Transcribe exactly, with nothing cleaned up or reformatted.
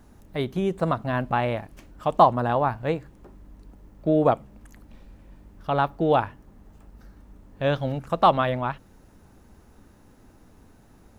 ไอ้ที่สมัครงานไปอ่ะเขาตอบมาแล้วว่าเฮ้ยกูแบบเขารับกูอ่ะเออของเขาตอบมายังวะ